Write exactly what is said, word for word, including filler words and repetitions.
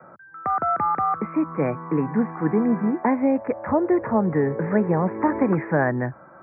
C'était les douze coups de midi avec trente-deux trente-deux. Voyance par téléphone.